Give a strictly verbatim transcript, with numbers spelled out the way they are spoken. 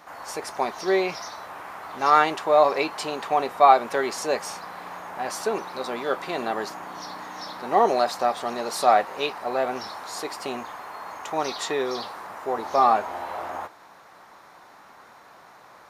six point three, nine, twelve, eighteen, twenty-five, and thirty-six. I assume those are European numbers. The normal f-stops are on the other side, eight, eleven, sixteen, twenty-two, forty-five.